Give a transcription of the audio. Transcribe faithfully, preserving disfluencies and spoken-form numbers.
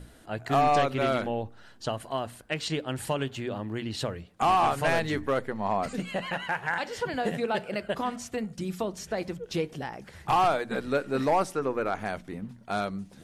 I couldn't oh, take it no. anymore. So I've, I've actually unfollowed you. I'm really sorry. Oh, man, you. you've broken my heart. I just want to know if you're like in a constant default state of jet lag. Oh, the, the last little bit I have been. Um,